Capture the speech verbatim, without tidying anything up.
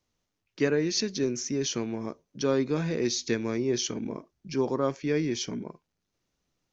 گرایش جنسی شما، جایگاه اجتماعی شما، جغرافیای شما